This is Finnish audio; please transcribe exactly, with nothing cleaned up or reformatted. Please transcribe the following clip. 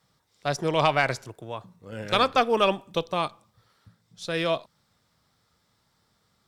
Tai sitten minulla on ihan vääristelykuvaa. Kannattaa kuunnella, tota, se ei ole